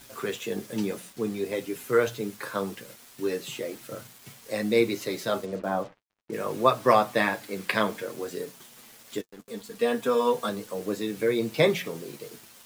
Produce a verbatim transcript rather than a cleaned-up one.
Christian, in your, when you had your first encounter with Schaefer, and maybe say something about, you know, what brought that encounter? Was it just an incidental, or was it a very intentional meeting?